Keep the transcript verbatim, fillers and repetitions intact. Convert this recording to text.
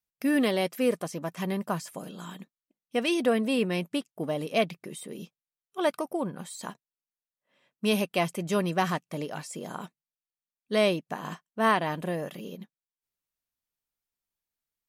Kyyneleet virtasivat hänen kasvoillaan. Ja vihdoin viimein pikkuveli Ed kysyi, oletko kunnossa? Miehekkäästi Johnny vähätteli asiaa. Leipää, väärään rööriin.